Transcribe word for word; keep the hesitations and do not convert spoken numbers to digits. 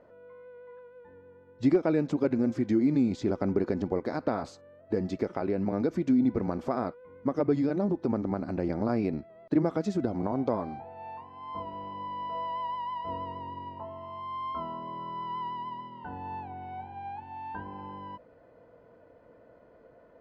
Jika kalian suka dengan video ini, silakan berikan jempol ke atas. Dan jika kalian menganggap video ini bermanfaat, maka bagikanlah untuk teman-teman Anda yang lain. Terima kasih sudah menonton.